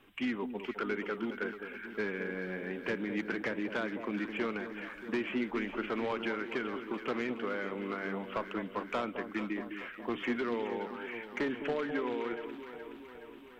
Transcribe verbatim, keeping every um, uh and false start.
con tutte le ricadute eh, in termini di precarietà, di condizione dei singoli in questa nuova gerarchia dello sfruttamento è un, è un fatto importante, quindi considero che il foglio